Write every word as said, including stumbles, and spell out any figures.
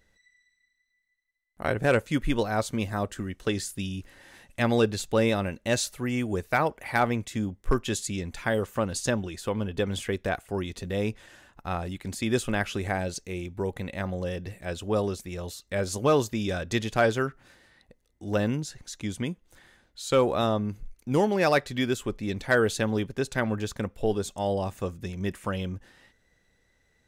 Alright, I've had a few people ask me how to replace the AMOLED display on an S three without having to purchase the entire front assembly, so I'm going to demonstrate that for you today. Uh, you can see this one actually has a broken AMOLED as well as the as well as the uh, digitizer lens, excuse me. So um, normally I like to do this with the entire assembly, but this time we're just going to pull this all off of the mid-frame.